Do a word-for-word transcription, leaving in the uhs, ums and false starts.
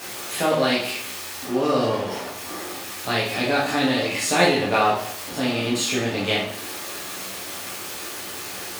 felt like, whoa, like I got kind of excited about playing an instrument again.